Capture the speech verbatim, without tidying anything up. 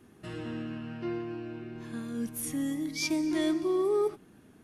好自然的目